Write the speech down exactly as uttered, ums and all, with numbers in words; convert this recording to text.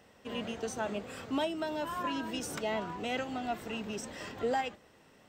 Dito sa amin, may mga freebies yan. Merong mga freebies. Like,